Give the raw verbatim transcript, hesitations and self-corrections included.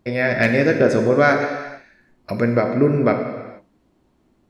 อย่างเงี้ยอันนี้ถ้าเกิดสมมติว่าเอาเป็นแบบรุ่นแบบ